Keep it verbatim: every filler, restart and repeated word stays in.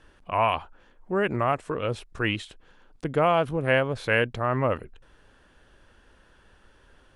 Ah, were it not for us priests, the gods would have a sad time of it.